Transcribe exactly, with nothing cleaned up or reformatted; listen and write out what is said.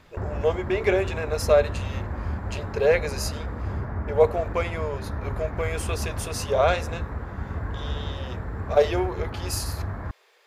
um nome bem grande, né, nessa área de, de entregas, assim. Eu acompanho, eu acompanho suas redes sociais, né? E aí eu, eu quis